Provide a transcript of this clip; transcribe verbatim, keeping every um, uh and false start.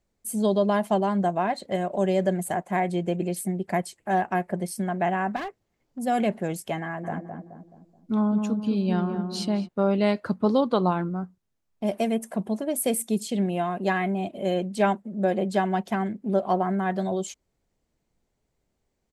Siz odalar falan da var. Ee, oraya da mesela tercih edebilirsin birkaç e, arkadaşınla beraber. Biz öyle yapıyoruz genelde. Aa, çok iyi ya. Şey böyle kapalı odalar mı? E, Evet, kapalı ve ses geçirmiyor. Yani e, cam böyle cam mekanlı alanlardan oluşuyor.